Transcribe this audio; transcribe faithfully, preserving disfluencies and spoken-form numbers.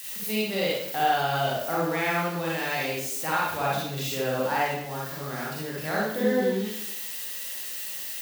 I think that uh, around when I stopped watching the show, I had more come around to her character. Mm-hmm.